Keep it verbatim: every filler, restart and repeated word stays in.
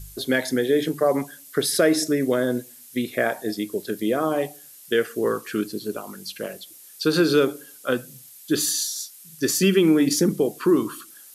this maximization problem precisely when V hat is equal to V I, therefore truth is a dominant strategy. So this is a, a deceivingly simple proof